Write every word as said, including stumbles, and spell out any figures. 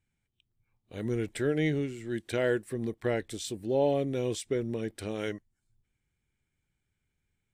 I'm an attorney who's retired from the practice of law and now spend my time